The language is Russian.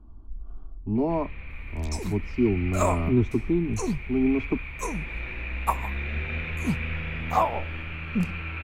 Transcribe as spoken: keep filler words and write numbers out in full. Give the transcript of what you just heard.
Но а, вот сил на наступление, ну не наступ...